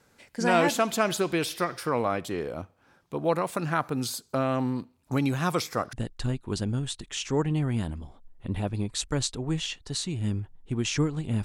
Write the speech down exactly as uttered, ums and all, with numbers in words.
No, I have... sometimes there'll be a structural idea, but what often happens um, when you have a structure... That Tyke was a most extraordinary animal, and having expressed a wish to see him, he was shortly after